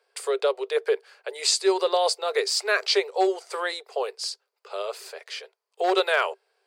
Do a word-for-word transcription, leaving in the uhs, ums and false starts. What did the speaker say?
for a double dipping, and you steal the last nugget, snatching all three points. Perfection. Order now.